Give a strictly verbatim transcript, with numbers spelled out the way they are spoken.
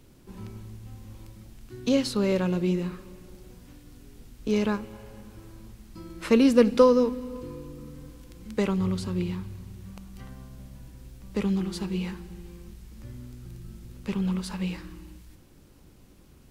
Y eso era la vida. Y era feliz del todo, pero no lo sabía. Pero no lo sabía. Pero no lo sabía.